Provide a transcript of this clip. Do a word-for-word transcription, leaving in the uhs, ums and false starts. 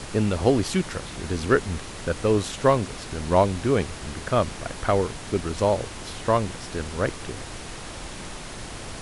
In the Holy Sutras it is written that those strongest in wrongdoing can become, by power of good resolve, strongest in right doing.